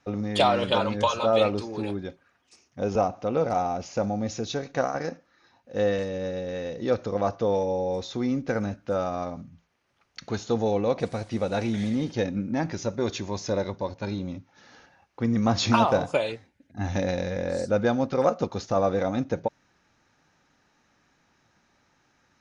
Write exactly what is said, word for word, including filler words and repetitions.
Chiaro, chiaro, un po' dall'università, dallo all'avventura. studio. Esatto, allora ci siamo messi a cercare e io ho trovato su internet eh, questo volo che partiva da Rimini, che neanche sapevo ci fosse l'aeroporto a Rimini, quindi immagina Ah, te. ok. Eh, l'abbiamo trovato, costava veramente poco.